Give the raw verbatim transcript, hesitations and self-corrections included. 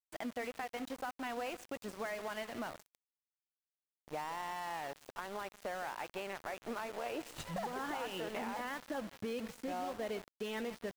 and thirty-five inches off my waist, which is where I wanted it most. Yes, I'm like Sarah. I gain it right in my waist. Right, and that's a big signal so. that it's damaged the